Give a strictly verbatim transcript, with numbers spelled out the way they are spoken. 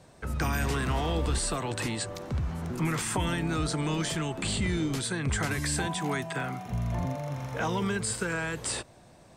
Dial in all the subtleties. I'm going to find those emotional cues and try to accentuate them. Elements that